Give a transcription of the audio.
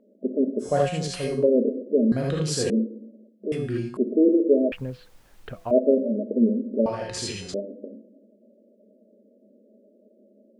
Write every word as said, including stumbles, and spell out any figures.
Because the question is capable of mental decision, it would be gratuitous to offer an opinion while that decision is